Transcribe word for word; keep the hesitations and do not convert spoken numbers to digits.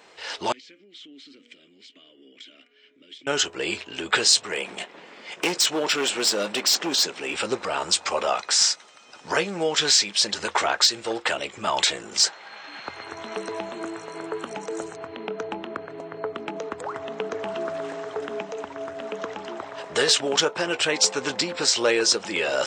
like several sources of thermal spa water, most notably Lucas Spring. Its water is reserved exclusively for the brand's products. Rainwater seeps into the cracks in volcanic mountains. This water penetrates to the deepest layers of the earth